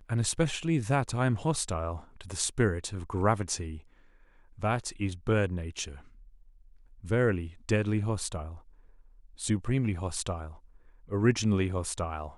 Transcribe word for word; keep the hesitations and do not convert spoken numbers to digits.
and especially that I am hostile to the spirit of gravity. That is bird nature. Verily, deadly hostile, supremely hostile, originally hostile.